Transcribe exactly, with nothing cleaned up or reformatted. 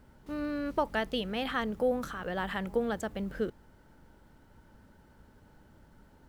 อืมปกติไม่ทานกุ้งค่ะเวลาทานกุ้งแล้วจะเป็นผื่น